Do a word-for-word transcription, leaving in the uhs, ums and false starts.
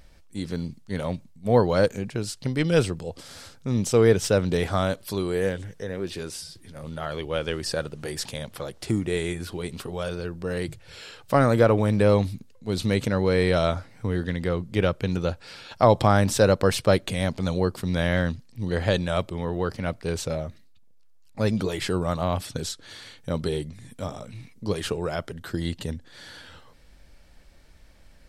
even, you know, more wet. It just can be miserable. And so we had a seven-day hunt, flew in, and it was just, you know, gnarly weather. We sat at the base camp for like two days waiting for weather to break. Finally got a window, was making our way. Uh, we were going to go get up into the Alpine, set up our spike camp, and then work from there. And we were heading up, and we we're working up this uh, like glacier runoff, this, you know, big uh, glacial rapid creek. And